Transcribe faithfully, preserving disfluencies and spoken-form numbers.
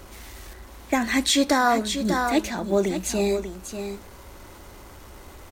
让他知道你在挑拨离间。